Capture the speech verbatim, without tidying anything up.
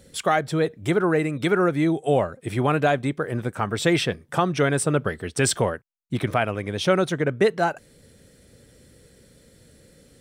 subscribe to it, give it a rating, give it a review, or if you want to dive deeper into the conversation, come join us on the Breakers Discord. You can find a link in the show notes or go to bit dot